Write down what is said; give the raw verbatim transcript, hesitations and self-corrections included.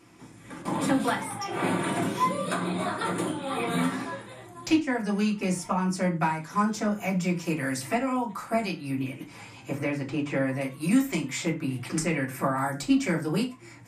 So blessed. Teacher of the Week is sponsored by Concho Educators Federal Credit Union. If there's a teacher that you think should be considered for our Teacher of the Week,